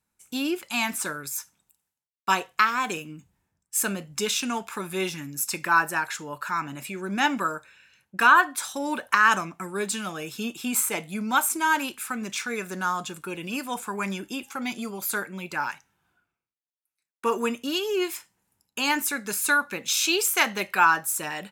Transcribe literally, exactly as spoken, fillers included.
Eve answers by adding some additional provisions to God's actual comment. If you remember, God told Adam originally, he, he said, you must not eat from the tree of the knowledge of good and evil, for when you eat from it, you will certainly die. But when Eve answered the serpent, she said that God said,